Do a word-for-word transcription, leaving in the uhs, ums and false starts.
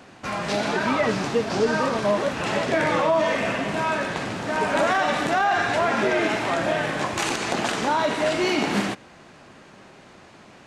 Nice, Eddie!